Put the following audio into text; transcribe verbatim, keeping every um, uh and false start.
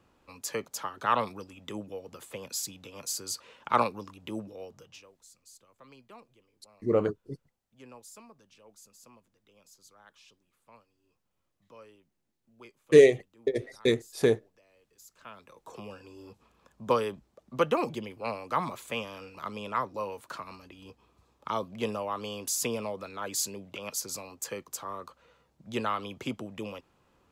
on TikTok, I don't really do all the fancy dances. I don't really do all the jokes and stuff. I mean, don't get me wrong. What I mean? You know, some of the jokes and some of the dances are actually funny, but with for yeah, me to do it, yeah, I yeah. that it's kind of corny. But but don't get me wrong, I'm a fan. I mean, I love comedy. I you know, I mean, seeing all the nice new dances on TikTok. You know, I mean, people doing